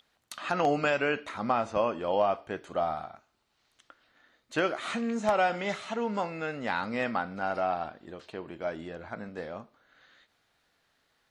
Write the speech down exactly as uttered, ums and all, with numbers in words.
한 오매를 담아서 여호와 앞에 두라. 즉 한 사람이 하루 먹는 양의 만나라, 이렇게 우리가 이해를 하는데요.